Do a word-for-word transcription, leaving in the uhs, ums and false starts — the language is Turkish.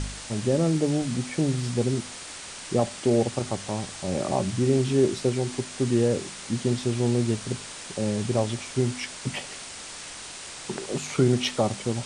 Yani genelde bu bütün dizilerin yaptığı ortak hata. Hani abi birinci sezon tuttu diye ikinci sezonunu getirip e, birazcık suyunu çık suyunu çıkartıyorlar.